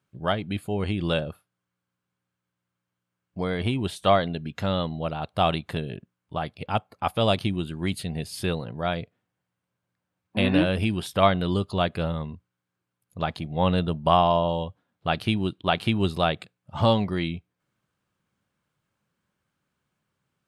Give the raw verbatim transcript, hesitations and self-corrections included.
right before he left, where he was starting to become what I thought he could. Like, I I felt like he was reaching his ceiling, right? And mm-hmm. uh, he was starting to look like um, like he wanted the ball, like he was like he was like hungry